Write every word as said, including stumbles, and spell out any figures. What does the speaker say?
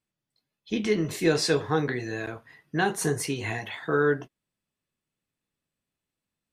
He didn't feel so hungry, though, not since he had heard